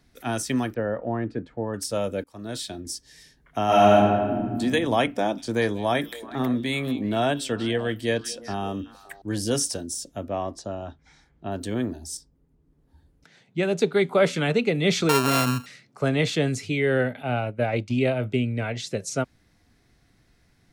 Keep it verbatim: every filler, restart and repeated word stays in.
uh, seem like they're oriented towards uh, the clinicians. Uh, do they like that? Do they like um, being nudged, or do you ever get um, resistance about uh, uh, doing this? Yeah, that's a great question. I think initially when clinicians hear uh, the idea of being nudged, that some